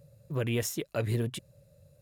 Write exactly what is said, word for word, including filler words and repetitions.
वर्यस्य अभिरुचिः।